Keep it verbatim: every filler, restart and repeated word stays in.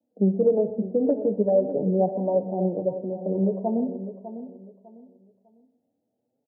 Wie viele Menschen sind es, die vielleicht mehr von Leitern oder von Leitern umbekommen?